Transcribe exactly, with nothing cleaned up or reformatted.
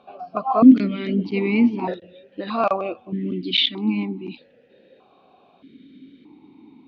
bakobwa banjye beza nahawe umugisha mwembi